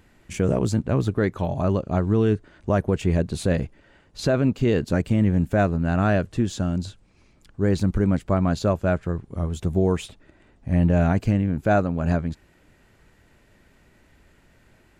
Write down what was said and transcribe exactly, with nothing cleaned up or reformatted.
show. That was that was a great call. I lo- I really like what she had to say. Seven kids. I can't even fathom that. I have two sons, raised them pretty much by myself after I was divorced, and uh, I can't even fathom what having